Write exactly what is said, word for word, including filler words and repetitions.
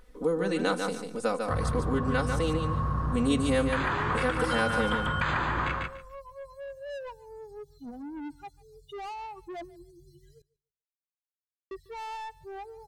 we're really nothing without Christ. We're, we're nothing. We need Him. We have to have Him.